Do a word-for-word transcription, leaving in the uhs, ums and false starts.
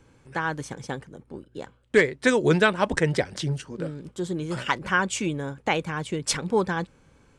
大家的想象可能不一样。对，这个文章他不肯讲清楚的，嗯，就是你是喊他去呢，带他去，强迫他。